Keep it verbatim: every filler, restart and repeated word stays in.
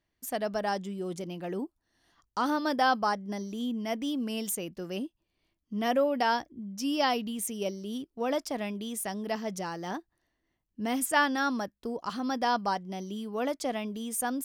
ಸರಬರಾಜು ಯೋಜನೆಗಳು, ಅಹಮದಾಬಾದ್‌ನಲ್ಲಿ ನದಿ ಮೇಲ್ಸೇತುವೆ, ನರೋಡಾ ಜಿಐಡಿಸಿಯಲ್ಲಿ ಒಳಚರಂಡಿ ಸಂಗ್ರಹ ಜಾಲ, ಮೆಹ್ಸಾನಾ ಮತ್ತು ಅಹಮದಾಬಾದ್‌ನಲ್ಲಿ ಒಳಚರಂಡಿ ಸಂಸ್